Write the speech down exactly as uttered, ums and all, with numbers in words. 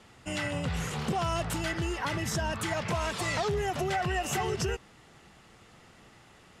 Party me and me shawty a party. A rave, we a rave, so we drink.